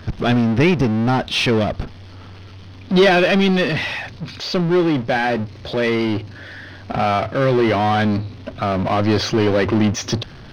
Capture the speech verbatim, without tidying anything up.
I mean, they did not show up. Yeah, I mean, some really bad play uh, early on, um, obviously, like leads to